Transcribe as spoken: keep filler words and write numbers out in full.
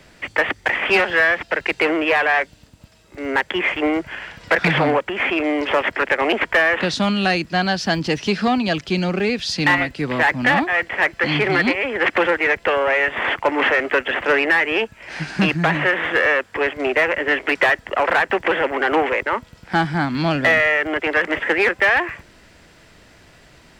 aquestes precioses, perquè té un diàleg maquíssim, perquè uh -huh. són guapíssims els protagonistes. Que són l'Aitana Sánchez Gijón i el Keanu Reeves, si no m'equivoco, no? Exacte, exacte, així uh -huh. mateix. Després el director és, com ho sabem tots, extraordinari, i passes, eh, pues mira, és veritat, el rato pues, amb una nube, no? Uh -huh, molt bé. Eh, no tinc res més que dir-te.